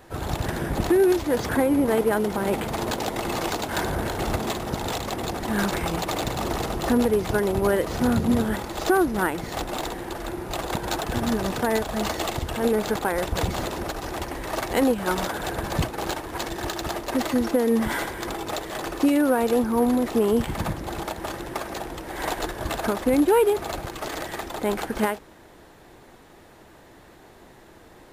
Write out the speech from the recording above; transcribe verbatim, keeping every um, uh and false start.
This crazy lady on the bike. Okay. Somebody's burning wood. It smells nice. It smells nice. I don't know, fireplace. I miss a fireplace. Anyhow, this has been you riding home with me. Hope you enjoyed it. Thanks for tagging.